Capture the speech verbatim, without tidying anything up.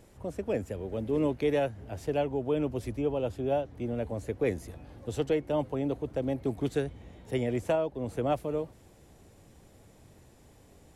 Consecuencia, porque cuando uno quiere hacer algo bueno, positivo para la ciudad, tiene una consecuencia. Nosotros ahí estamos poniendo justamente un cruce señalizado con un semáforo